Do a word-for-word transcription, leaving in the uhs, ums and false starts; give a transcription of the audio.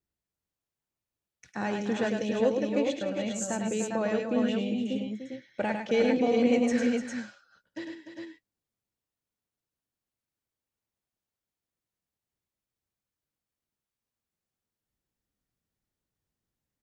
Aí tu já tem outra questão, né? Saber qual é o pingente para aquele momento.